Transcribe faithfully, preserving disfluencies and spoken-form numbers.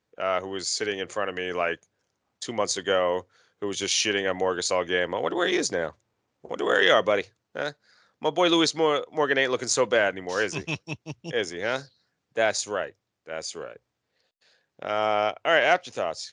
uh, who was sitting in front of me like two months ago, who was just shitting on Morgus all game. I wonder where he is now. I wonder where you are, buddy. Huh? My boy Lewis Morgan ain't looking so bad anymore, is he? Is he, huh? That's right. That's right. Uh, all right, afterthoughts.